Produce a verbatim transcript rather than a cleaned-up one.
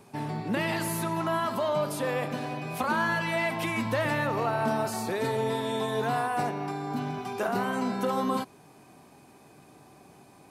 Nessuna voce fra gli echi della sera, tanto